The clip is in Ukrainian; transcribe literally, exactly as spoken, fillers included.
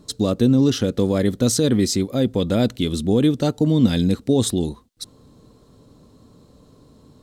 сплати не лише товарів та сервісів, а й податків, зборів та комунальних послуг.